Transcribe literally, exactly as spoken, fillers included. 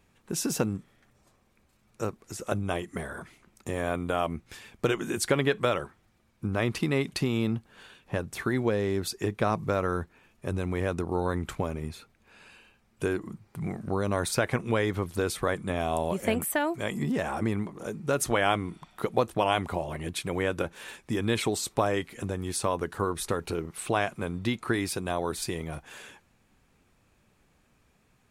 This is a, a, a nightmare. And um, but it, it's going to get better. nineteen eighteen had three waves. It got better. And then we had the Roaring Twenties. The, we're in our second wave of this right now. You think and, so? Uh, yeah. I mean, that's the way I'm, what's what I'm calling it. You know, we had the, the initial spike, and then you saw the curve start to flatten and decrease, and now we're seeing a